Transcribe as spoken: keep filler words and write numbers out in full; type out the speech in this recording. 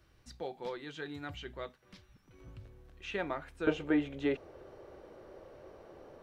spoko, jeżeli na przykład siema, chcesz wyjść gdzieś